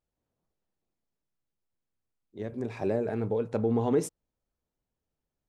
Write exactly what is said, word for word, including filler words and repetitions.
يا ابن الحلال، انا بقول طب وما هو ميسي.